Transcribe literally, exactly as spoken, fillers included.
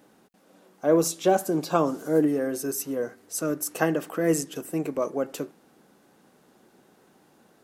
I was just in town earlier this year, so it's kind of crazy to think about what took